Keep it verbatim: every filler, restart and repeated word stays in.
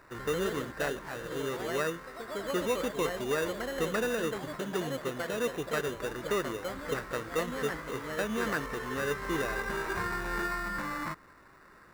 frontera oriental al río Uruguay, llevó a que Portugal tomara la decisión de intentar ocupar el territorio, que hasta entonces España mantenía descuidado.